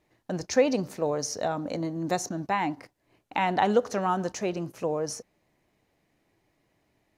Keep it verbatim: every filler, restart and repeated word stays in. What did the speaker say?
on the trading floors um, in an investment bank. And I looked around the trading floors.